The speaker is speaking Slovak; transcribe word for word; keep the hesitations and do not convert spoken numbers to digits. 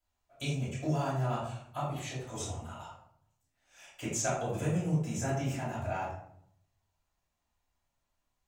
I hneď uháňala, aby všetko zohnala. Keď sa o dve minúty zadýchaná vráti,